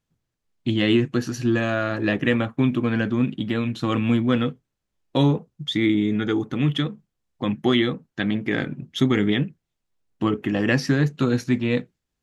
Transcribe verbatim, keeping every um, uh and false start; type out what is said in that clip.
y ahí después haces la, la crema junto con el atún y queda un sabor muy bueno. O si no te gusta mucho, con pollo también queda súper bien, porque la gracia de esto es de que